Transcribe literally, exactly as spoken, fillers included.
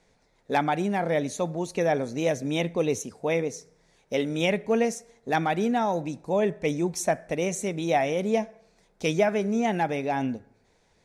La Marina realizó búsqueda los días miércoles y jueves. El miércoles, la Marina ubicó el Peyuxa trece vía aérea, que ya venía navegando.